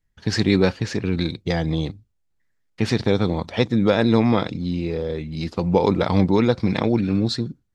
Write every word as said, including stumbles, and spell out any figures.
خسر ايه بقى؟ خسر ال... يعني خسر ثلاثة نقط. حته بقى اللي هم ي... يطبقوا، لا هم بيقول لك من اول الموسم